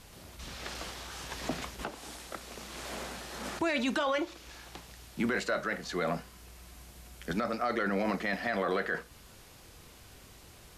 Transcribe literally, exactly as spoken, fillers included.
Where are you going? You better stop drinking, Sue Ellen. There's nothing uglier than a woman can't handle her liquor.